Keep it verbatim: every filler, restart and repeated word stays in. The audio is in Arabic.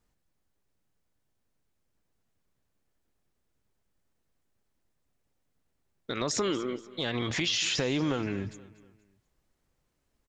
لان اصلا يعني مفيش تقريبا